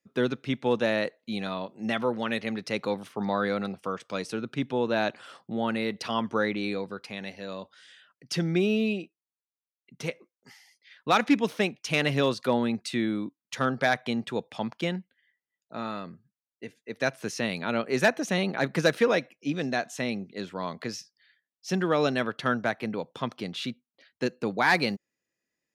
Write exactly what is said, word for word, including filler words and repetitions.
They're the people that, you know, never wanted him to take over for Mariota in the first place. They're the people that wanted Tom Brady over Tannehill. To me, ta- a lot of people think Tannehill is going to turn back into a pumpkin. Um, if if that's the saying, I don't. Is that the saying? Because I, I feel like even that saying is wrong. Because Cinderella never turned back into a pumpkin. She the the wagon.